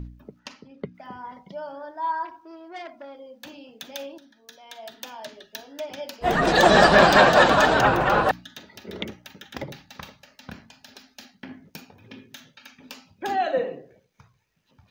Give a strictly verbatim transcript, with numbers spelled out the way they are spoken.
चिट्टा चोला सिवे दर्जी नहीं बुले दाल चले